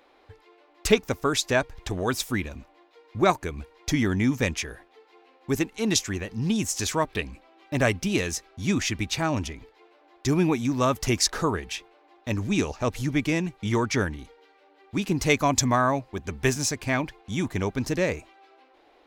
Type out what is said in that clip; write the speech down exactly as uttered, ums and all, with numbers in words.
Take the first step towards freedom. Welcome to your new venture. With an industry that needs disrupting and ideas you should be challenging. Doing what you love takes courage, and we'll help you begin your journey. We can take on tomorrow with the business account you can open today.